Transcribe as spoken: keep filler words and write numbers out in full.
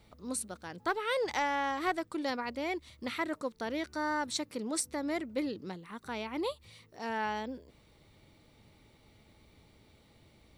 مسبقا. طبعا آه هذا كله بعدين نحركه بطريقة بشكل مستمر بالملعقة يعني آه